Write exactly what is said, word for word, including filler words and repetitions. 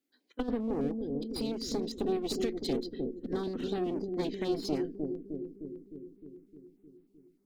Furthermore, its use seems to be restricted to non-fluent aphasia.